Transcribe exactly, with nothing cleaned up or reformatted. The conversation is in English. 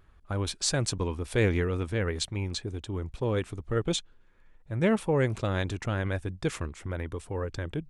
I was sensible of the failure of the various means hitherto employed for the purpose, and therefore inclined to try a method different from any before attempted.